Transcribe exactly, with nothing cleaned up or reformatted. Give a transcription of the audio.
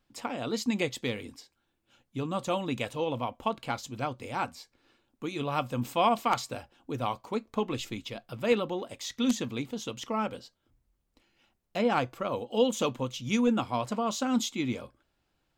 entire listening experience. You'll not only get all of our podcasts without the ads, but you'll have them far faster with our Quick Publish feature available exclusively for subscribers. A I Pro also puts you in the heart of our sound studio.